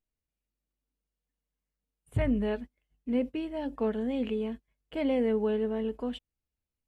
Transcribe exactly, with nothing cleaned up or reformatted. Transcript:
Xander le pide a Cordelia que le devuelva el collar.